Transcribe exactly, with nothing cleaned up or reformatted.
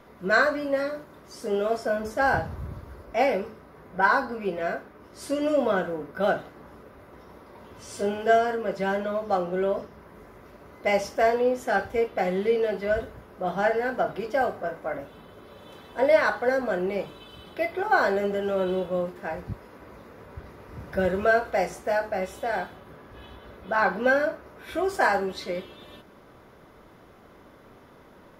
મા વિના સૂનો સંસાર, એમ બાગ વિના સૂનું મારું ઘર. સુંદર મજાનો બંગલો, પેસ્તાની સાથે પહેલી નજર બહારના બગીચા ઉપર પડે અને આપણા મનને કેટલો આનંદનો અનુભવ થાય. ઘરમાં પેસતા પેસતા બાગમાં શું સારું છે